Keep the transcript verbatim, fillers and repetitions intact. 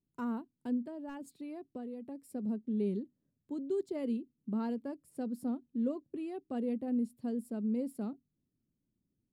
आ अंतर्राष्ट्रीय पर्यटक सभक लेल पुद्दुचेरी भारतक सबसँ लोकप्रिय पर्यटन स्थल सभमेसँ